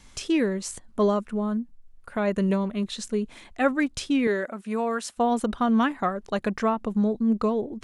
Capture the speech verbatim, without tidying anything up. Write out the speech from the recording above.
Tears, beloved one, cried the gnome anxiously. Every tear of yours falls upon my heart like a drop of molten gold.